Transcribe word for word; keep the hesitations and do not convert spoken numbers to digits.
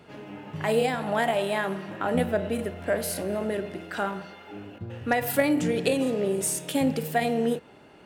I am what I am. I'll never be the person you want me to become. My friendly enemies can't define me.